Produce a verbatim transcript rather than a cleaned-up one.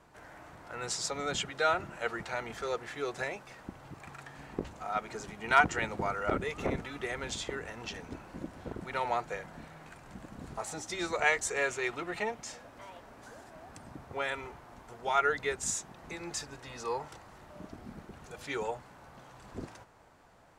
And this is something that should be done every time you fill up your fuel tank, uh, because if you do not drain the water out, it can do damage to your engine. We don't want that. Uh, since diesel acts as a lubricant, when the water gets into the diesel, the fuel,